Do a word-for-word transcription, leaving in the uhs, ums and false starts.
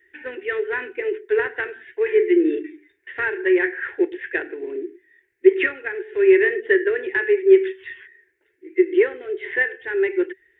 Każdą wiązankę wplatam w swoje dni, twarde jak chłopska dłoń. Wyciągam swoje ręce doń, aby w nie wionąć serca mego